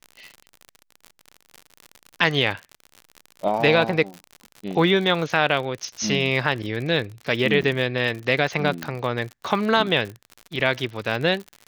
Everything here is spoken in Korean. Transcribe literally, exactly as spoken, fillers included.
아니야. 내가 근데 아, 음, 고유명사라고 음, 지칭한 이유는, 그러니까 예를 음, 들면은 내가 음, 생각한 거는 컵라면이라기보다는